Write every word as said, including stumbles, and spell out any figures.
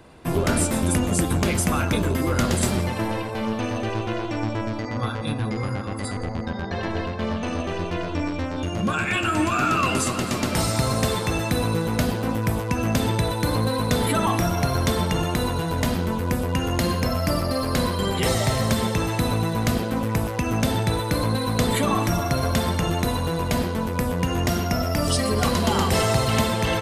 Bless, this music makes my inner world. My inner world. My inner world! Come on! Yeah! Come on! Check it out now!